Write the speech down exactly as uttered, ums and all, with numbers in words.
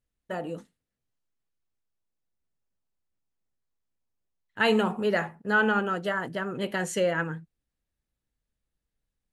Dario. Ay, no, mira, no, no, no, ya, ya me cansé, ama.